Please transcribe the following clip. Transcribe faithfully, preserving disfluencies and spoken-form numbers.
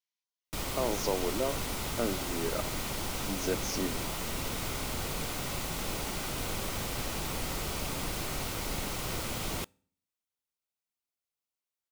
Aẓawla amezwira sdat Sidi.